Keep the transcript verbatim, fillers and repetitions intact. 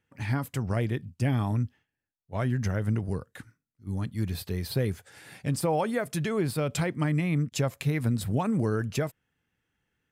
have to write it down while you're driving to work. We want you to stay safe. And so all you have to do is uh, type my name, Jeff Cavins, one word, Jeff.